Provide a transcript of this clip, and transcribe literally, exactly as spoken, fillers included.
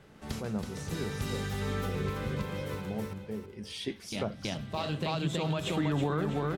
When of the serious Morgan Bay is ship strikes. Yeah, yeah. Father, thank Father, you so much for your word.